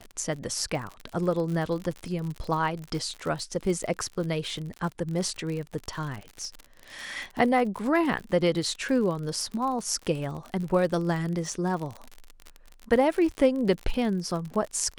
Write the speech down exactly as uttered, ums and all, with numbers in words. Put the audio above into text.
said the scout, a little nettled at the implied distrust of his explanation of the mystery of the tides. "And I grant that it is true on the small scale and where the land is level. But everything depends on what scale